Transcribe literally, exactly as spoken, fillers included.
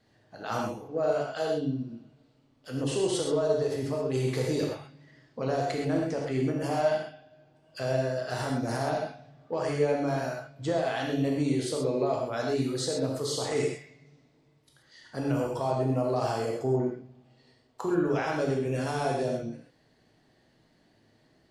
الأمر. والنصوص الواردة في فضله كثيرة، ولكن ننتقي منها أهمها، وهي ما جاء عن النبي صلى الله عليه وسلم في الصحيح أنه قال: إن الله يقول: كل عمل ابن آدم